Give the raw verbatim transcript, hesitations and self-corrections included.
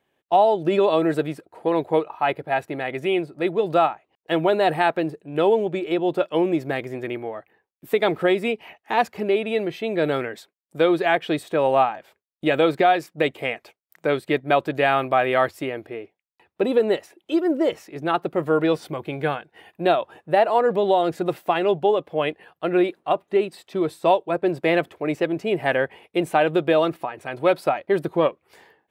All legal owners of these quote-unquote high-capacity magazines, they will die. And when that happens, no one will be able to own these magazines anymore. Think I'm crazy? Ask Canadian machine gun owners. Those actually still alive. Yeah, those guys, they can't. Those get melted down by the R C M P. But even this, even this is not the proverbial smoking gun. No, that honor belongs to the final bullet point under the Updates to Assault Weapons Ban of twenty seventeen header inside of the bill on Feinstein's website. Here's the quote.